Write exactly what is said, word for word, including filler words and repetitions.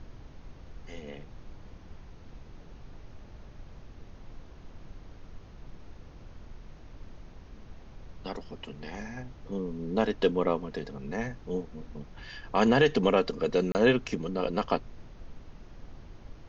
えー、なるほどね。うん、慣れてもらうまでだね。うんうんうん。あ、慣れてもらうとか、だ慣れる気もな、なかった。